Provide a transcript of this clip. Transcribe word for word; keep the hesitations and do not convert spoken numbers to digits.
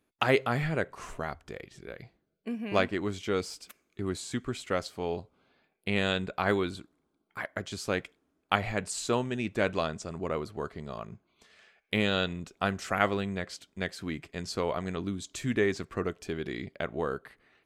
I, I had a crap day today. Mm-hmm. Like, it was just, it was super stressful. And I was, I, I just like, I had so many deadlines on what I was working on. And I'm traveling next next week. And so I'm going to lose two days of productivity at work